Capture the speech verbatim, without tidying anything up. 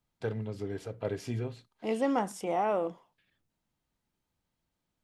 términos de desaparecidos. Es demasiado.